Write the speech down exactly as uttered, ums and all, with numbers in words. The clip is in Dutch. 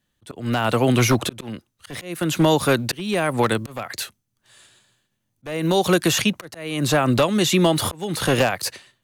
om nader onderzoek te doen. Gegevens mogen drie jaar worden bewaard. Bij een mogelijke schietpartij in Zaandam is iemand gewond geraakt.